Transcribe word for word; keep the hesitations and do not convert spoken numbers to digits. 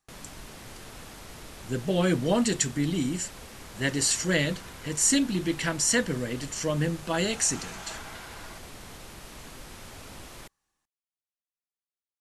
The boy wanted to believe that his friend had simply become separated from him by accident.